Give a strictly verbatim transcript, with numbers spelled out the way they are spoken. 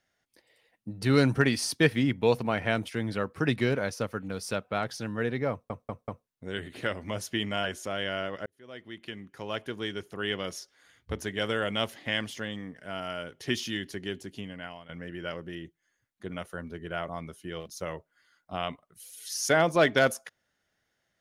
Doing pretty spiffy. Both of my hamstrings are pretty good. I suffered no setbacks and I'm ready to go. There you go. Must be nice. I uh, I feel like we can collectively, the three of us, put together enough hamstring uh, tissue to give to Keenan Allen, and maybe that would be good enough for him to get out on the field. So um, sounds like that's